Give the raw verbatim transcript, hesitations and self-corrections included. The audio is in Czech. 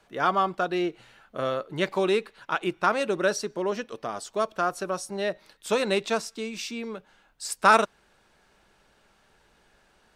Já mám tady uh, několik a i tam je dobré si položit otázku a ptát se vlastně, co je nejčastějším start